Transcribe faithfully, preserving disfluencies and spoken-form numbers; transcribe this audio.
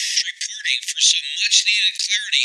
reporting for so much needed clarity